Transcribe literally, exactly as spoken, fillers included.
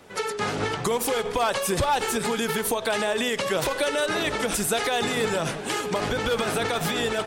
Gonfo é pate, pate, kulivi focanalika, focanalika, tizakalina, mapepe bazakavina.